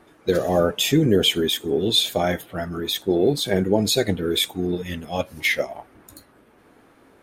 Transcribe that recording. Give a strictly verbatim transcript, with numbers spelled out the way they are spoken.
There are two nursery schools, five primary schools and one secondary school in Audenshaw.